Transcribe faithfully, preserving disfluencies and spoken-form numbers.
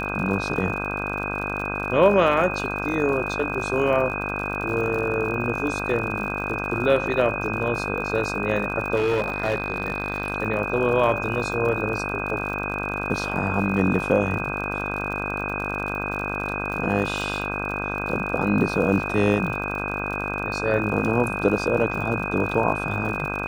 المصري. هو ما عادش كتير، هو اتشال بسرعة و- والنفوذ كان كانت كلها في ايد عبد الناصر اساسا يعني، حتى هو حاكم يعني كان يعتبر هو عبد الناصر هو اللي ماسك الحكم. اصحى يا عم اللي فاهم. ماشي. طب عندي سؤال تاني، اسألني. وانا هفضل اسألك لحد ما تقع في حاجة.